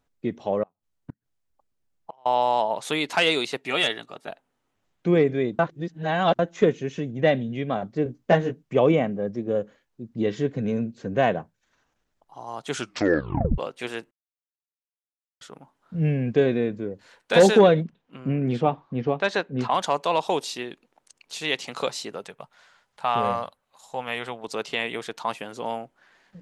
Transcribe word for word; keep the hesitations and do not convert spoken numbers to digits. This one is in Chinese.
给抛了。哦，所以他也有一些表演人格在。对对，他男二他确实是一代明君嘛，这但是表演的这个也是肯定存在的。哦，就是主，就是是吗？嗯，对对对，包括嗯，你说你说，但是唐朝到了后期，其实也挺可惜的，对吧？他后面又是武则天，又是唐玄宗，